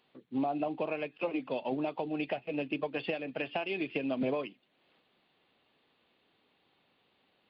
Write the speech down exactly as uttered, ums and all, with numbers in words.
manda un correo electrónico o una comunicación del tipo que sea al empresario diciendo me voy.